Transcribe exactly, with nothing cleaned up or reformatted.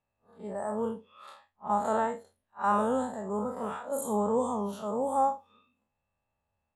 يراقبوني. اه طلعت عملولها تجربة كانوا حتى صوروها ونشروها